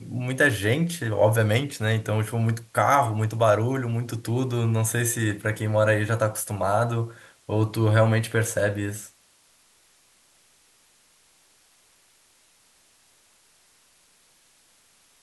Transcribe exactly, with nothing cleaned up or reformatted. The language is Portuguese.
muita gente, obviamente, né? Então, tipo, muito carro, muito barulho, muito tudo. Não sei se pra quem mora aí já tá acostumado ou tu realmente percebe isso.